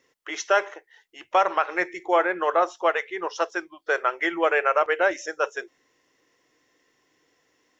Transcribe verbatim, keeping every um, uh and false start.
Pistak ipar magnetikoaren noranzkoarekin osatzen duten angeluaren arabera izendatzen dira.